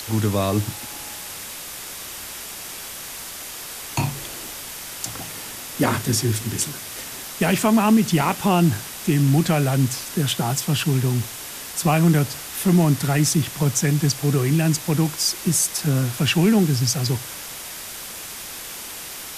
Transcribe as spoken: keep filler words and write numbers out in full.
Gute Wahl. Ja, das hilft ein bisschen. Ja, ich fange mal an mit Japan, dem Mutterland der Staatsverschuldung. zweihundertfünfunddreißig Prozent des Bruttoinlandsprodukts ist äh, Verschuldung. Das ist also